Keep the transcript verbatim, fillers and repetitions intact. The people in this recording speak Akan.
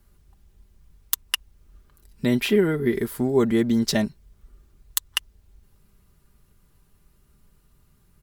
Nantwie rewe afuw wɔ dua bi nkyɛn.